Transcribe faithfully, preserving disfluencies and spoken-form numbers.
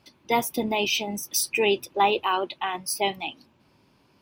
destinations, street layout and zoning.